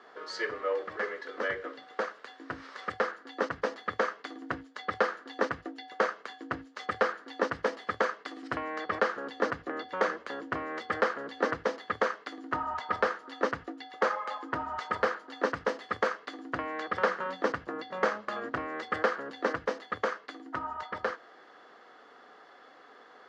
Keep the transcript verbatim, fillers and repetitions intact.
and Silver Mill Remington Magnum.